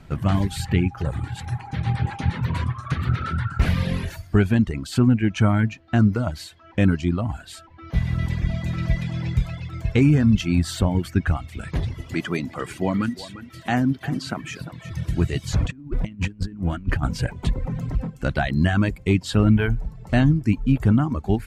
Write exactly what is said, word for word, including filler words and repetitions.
The valves stay closed, preventing cylinder charge and thus energy loss. A M G solves the conflict between performance and consumption with its two engines in one concept, the dynamic eight-cylinder and the economical